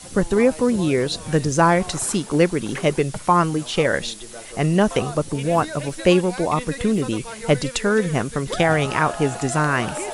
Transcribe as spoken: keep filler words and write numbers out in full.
For three or four years, the desire to seek liberty had been fondly cherished, and nothing but the want of a favorable opportunity had deterred him from carrying out his designs.